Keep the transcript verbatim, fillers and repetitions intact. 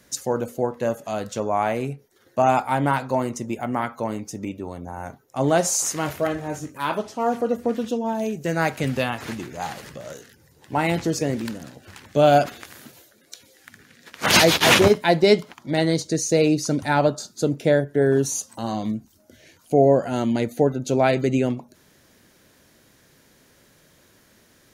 for the fourth of uh, July, but I'm not going to be. I'm not going to be doing that unless my friend has an avatar for the fourth of July. Then I can. Then I can do that. But my answer is going to be no. But I, I did. I did manage to save some avatar, some characters, um, for um, my fourth of July video.